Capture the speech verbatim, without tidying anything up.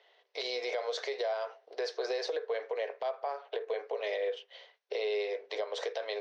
Y digamos que ya después de eso le pueden poner papa, le pueden poner, eh, digamos que también